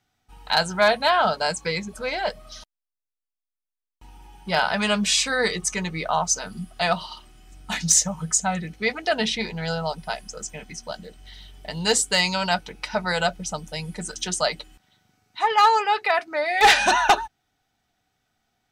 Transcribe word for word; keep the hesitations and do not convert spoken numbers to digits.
as of right now, that's basically it. Yeah, I mean, I'm sure it's gonna be awesome. I, oh, I'm so excited. We haven't done a shoot in a really long time, so it's gonna be splendid. And this thing, I'm gonna have to cover it up or something, because it's just like, hello, look at me!